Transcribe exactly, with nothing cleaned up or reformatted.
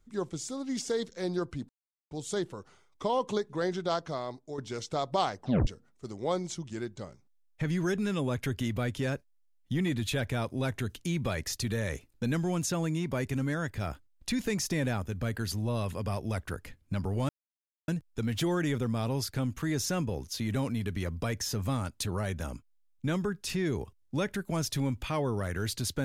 your facility safe and your people safer. Call click Grainger dot com or just stop by. Grainger, for the ones who get it done. Have you ridden an electric e-bike yet? You need to check out Lectric E-Bikes today, the number one selling e-bike in America. Two things stand out that bikers love about Lectric. Number one, the majority of their models come pre-assembled, so you don't need to be a bike savant to ride them. Number two, Lectric wants to empower riders to spend